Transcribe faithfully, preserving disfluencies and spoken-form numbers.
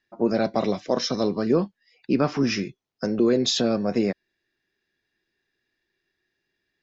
Es va apoderar per la força del velló i va fugir, enduent-se a Medea.